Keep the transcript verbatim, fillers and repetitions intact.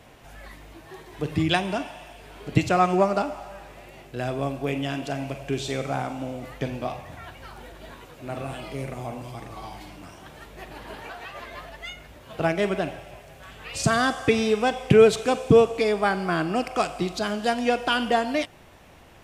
Bedilang ta? Bedi calon uang ta? Lah wong kowe nyancang wedhus ora mudeng kok nerangke rono-rono. Terangke mboten? Sapi, wedhus, kebo, kewan, manut kok dicancang ya tandane